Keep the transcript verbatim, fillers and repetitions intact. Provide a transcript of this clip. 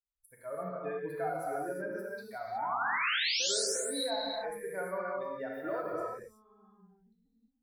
Este cabrón te buscaba la ciudad de este cabrón. Pero ese día, este cabrón vendía flores.